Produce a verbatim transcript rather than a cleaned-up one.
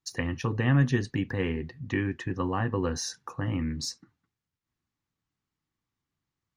substantial damages be paid due to the libelous claims.